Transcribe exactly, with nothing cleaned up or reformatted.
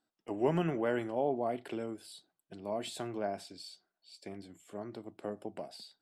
A woman wearing all white clothes and large sunglasses stands in front of a purple bus.